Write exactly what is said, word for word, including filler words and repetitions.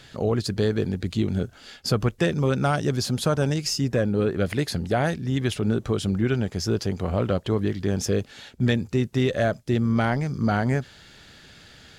årligt tilbagevendende begivenhed. Så på den måde, nej, jeg vil som sådan ikke sige, at der er noget, i hvert fald ikke som jeg lige vil slå ned på, som lytterne kan sidde og tænke på, hold op, det var virkelig det, han sagde. Men det, det, er, det er mange, mange